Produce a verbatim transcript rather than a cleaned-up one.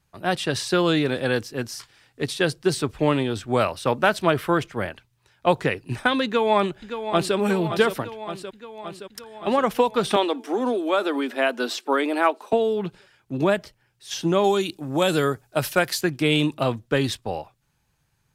That's just silly, and, and it's it's it's just disappointing as well. So that's my first rant. Okay, now we go on, go on, on something a little different. On, go on, go on, I want to focus on the brutal weather we've had this spring and how cold, wet, snowy weather affects the game of baseball.